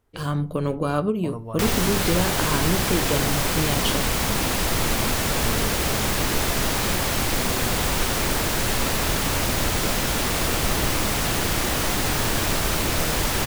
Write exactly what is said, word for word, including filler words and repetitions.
aha mukono gwa buryo uri kuvugira aha mite ijana na makumyabiri.